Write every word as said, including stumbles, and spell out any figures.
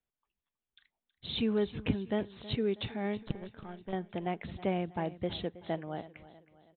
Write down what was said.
She was convinced to return to the convent the next day by Bishop Fenwick.